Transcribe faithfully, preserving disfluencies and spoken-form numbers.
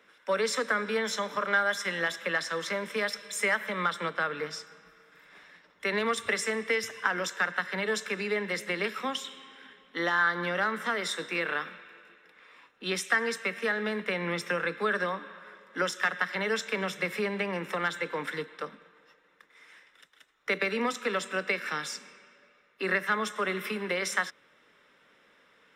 Por eso también son jornadas en las que las ausencias se hacen más notables. Tenemos presentes a los cartageneros que viven desde lejos la añoranza de su tierra. Y están especialmente en nuestro recuerdo los cartageneros que nos defienden en zonas de conflicto. Te pedimos que los protejas y rezamos por el fin de esas